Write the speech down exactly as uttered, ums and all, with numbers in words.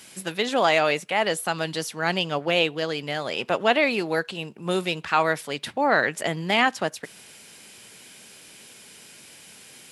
The visual I always get is someone just running away willy-nilly. But what are you working, moving powerfully towards? And that's what's